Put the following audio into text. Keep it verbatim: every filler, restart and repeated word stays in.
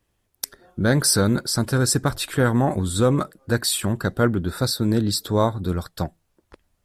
Bankson s'intéressait particulièrement aux hommes d'action capables de façonner l'histoire de leur temps.